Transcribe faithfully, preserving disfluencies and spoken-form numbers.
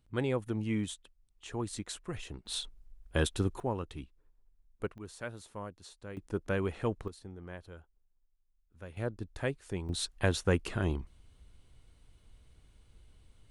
Many of them used choice expressions as to the quality, but were satisfied to state that they were helpless in the matter. They had to take things as they came.